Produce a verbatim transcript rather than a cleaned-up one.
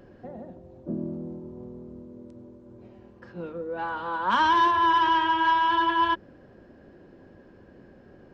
Cry.